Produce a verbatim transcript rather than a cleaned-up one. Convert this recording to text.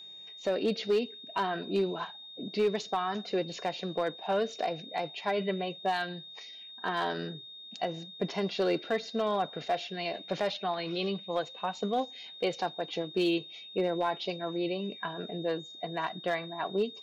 So each week um, you do respond to a discussion board post. I've, I've tried to make them um, as potentially personal or professionally professionally meaningful as possible based off what you'll be either watching or reading um, in those in that during that week.